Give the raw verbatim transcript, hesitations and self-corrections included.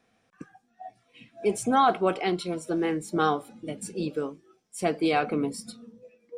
"It's not what enters the man's mouth that's evil," said the alchemist.